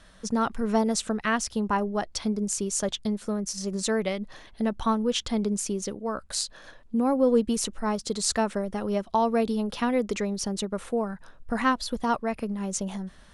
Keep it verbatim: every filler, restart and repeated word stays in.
does not prevent us from asking by what tendencies such influence is exerted and upon which tendencies it works. Nor will we be surprised to discover that we have already encountered the dream censor before, perhaps without recognizing him.